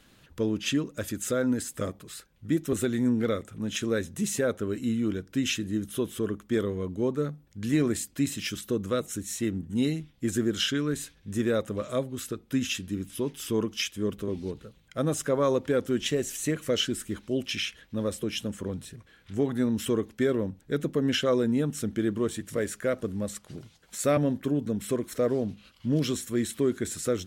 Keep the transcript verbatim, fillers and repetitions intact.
получил официальный статус. Битва за Ленинград началась десятого июля тысяча девятьсот сорок первого года, длилась тысячу сто двадцать семь дней и завершилась девятого августа тысяча девятьсот сорок четвёртого года. Она сковала пятую часть всех фашистских полчищ на Восточном фронте. В огненном сорок первом это помешало немцам перебросить войска под Москву. В самом трудном сорок втором мужество и стойкость осаждения